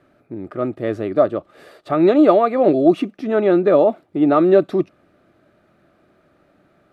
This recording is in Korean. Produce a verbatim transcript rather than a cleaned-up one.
음, 그런 대사이기도 하죠. 작년이 영화 개봉 오십 주년이었는데요. 이 남녀 두